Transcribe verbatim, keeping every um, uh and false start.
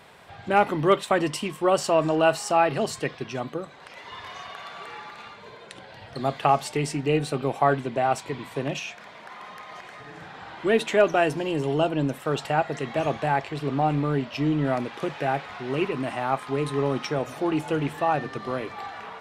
Malcolm Brooks finds Atif Russell on the left side. He'll stick the jumper. From up top, Stacey Davis will go hard to the basket and finish. Waves trailed by as many as eleven in the first half, but they battled back. Here's Lamond Murray Junior on the putback late in the half. Waves would only trail forty thirty-five at the break.